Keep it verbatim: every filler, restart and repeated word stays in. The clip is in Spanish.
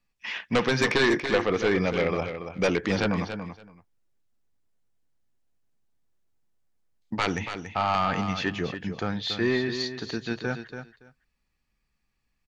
No pensé que, que la fueras a adivinar, la verdad. Dale, piensa en uno. Vale. Ah, inicio yo. Entonces. ta, ta, ta, ta.